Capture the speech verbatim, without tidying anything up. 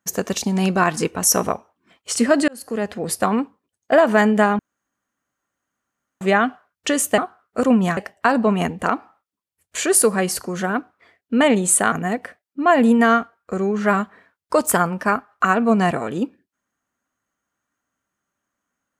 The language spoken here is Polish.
ostatecznie najbardziej pasował. Jeśli chodzi o skórę tłustą, lawenda, czysta, rumianek albo mięta. Przy suchej skórze melisa, malina, róża, kocanka albo neroli.